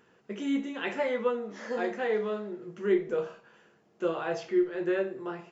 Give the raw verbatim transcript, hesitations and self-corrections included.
I keep eating I can't even I can't even break the the ice cream and then my